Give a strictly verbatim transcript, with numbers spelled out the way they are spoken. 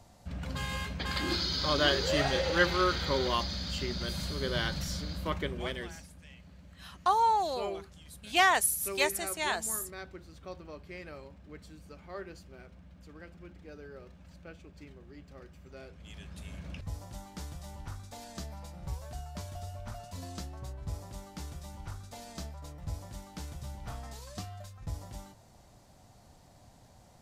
Oh, that achievement. River Co-op achievement. Look at that. Some fucking winners. Oh! So, yes! So yes, yes, yes. We have one more map, which is called the Volcano, which is the hardest map. So we're going to have to put together a special team of retards for that. Need a team.